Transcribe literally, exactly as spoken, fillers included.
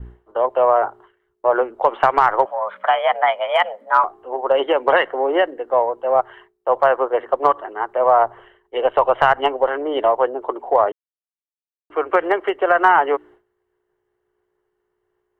ดอกแต่ว่าพอเรื่องความสามารถของใครยันไหนก็ยันเนาะผู้ใดเยี่ยมบ่ได้ก็บ่เยี่ยมแต่ก็แต่ว่าต่อไปเพิ่นก็สิกำหนดอ่ะนะแต่ว่าเอกสารศาสตร์ยังก็บ่ทันมีเนาะเพิ่นยังค้นคว้าเพิ่นเพิ่นยังพิจารณาอยู่